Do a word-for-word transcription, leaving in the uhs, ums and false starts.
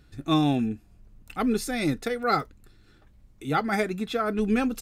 Um, I'm just saying, Tay Roc, y'all might have to get y'all a new member.